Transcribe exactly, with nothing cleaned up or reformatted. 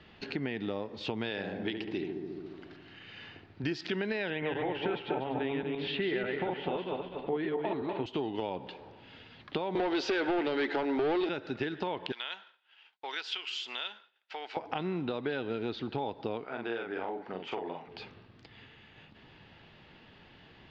Virkemidler som er viktig. Diskriminering og forskjellsbehandling skjer fortsatt og i altfor stor grad. Da må vi se hvordan vi kan målrette tiltakene og ressursene for å få enda bedre resultater enn det vi har oppnådd så langt.